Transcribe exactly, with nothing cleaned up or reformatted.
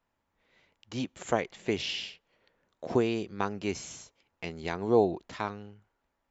Deep Fried Fish Kueh Manggis and Yang Rou Tang